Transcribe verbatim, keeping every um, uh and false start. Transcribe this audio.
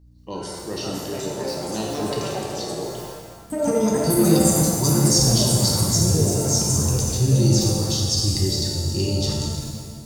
of Russian politics, not from Turkey. Activity is one of the special responsibilities and opportunities for Russian speakers to engage in